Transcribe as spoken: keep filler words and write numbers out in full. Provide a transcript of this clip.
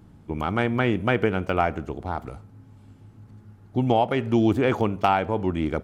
ถูกไหมไม่ไม่ไม่เป็นอันตรายต่อสุขภาพเหรอคุณหมอไปดูที่ไอ้คนตายเพราะบุหรี่กับ